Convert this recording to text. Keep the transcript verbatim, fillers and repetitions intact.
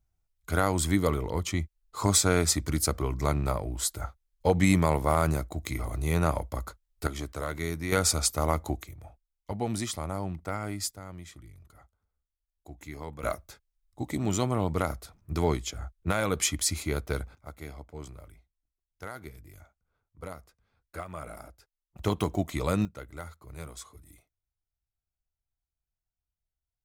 Kraus vyvalil oči, José si pricapil dlaň na ústa. Objímal Váňa Kukyho, nie naopak, takže tragédia sa stala Kukymu. Obom zišla na um tá istá myšlienka. Kukyho brat. Kukymu zomrel brat, dvojča, najlepší psychiater, akého poznali. Tragédia. Brat, kamarát. Toto Kuky len tak ľahko nerozchodí.